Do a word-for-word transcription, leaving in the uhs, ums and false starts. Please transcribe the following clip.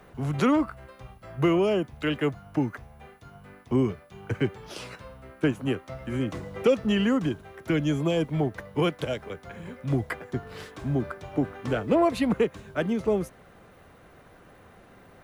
Вдруг бывает только пук. О. То есть нет, извините. Тот не любит, кто не знает мук. Вот так вот. Мук. Мук. Пук. Да. Ну, в общем, одним словом...